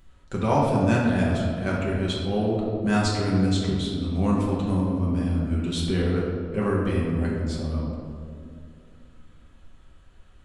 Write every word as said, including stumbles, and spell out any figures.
Godolphin then asked after his old master and mistress in the mournful tone of a man who despaired of ever being reconciled.